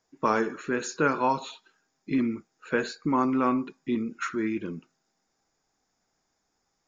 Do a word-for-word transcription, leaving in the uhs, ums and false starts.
Bei Västerås im Västmanland in Schweden.